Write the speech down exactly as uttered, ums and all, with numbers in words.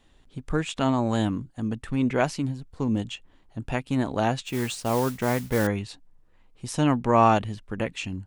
He perched on a limb, and between dressing his plumage and pecking at last year's sour dried berries, he sent abroad his prediction.